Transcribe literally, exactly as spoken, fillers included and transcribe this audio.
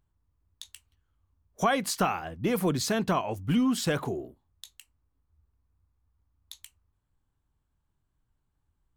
White star dey for the center of blue circle.